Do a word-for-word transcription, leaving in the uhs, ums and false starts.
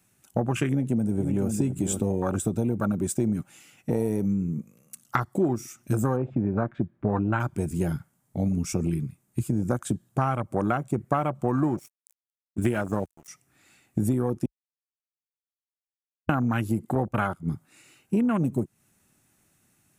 όπως έγινε και με τη βιβλιοθήκη στο Αριστοτέλειο Πανεπιστήμιο. Ε, ακούς, εδώ έχει διδάξει πολλά παιδιά ο Μουσολίνι. Έχει διδάξει πάρα πολλά και πάρα πολλούς διαδόχους. Διότι ένα μαγικό πράγμα είναι ο νοικοκυριακός.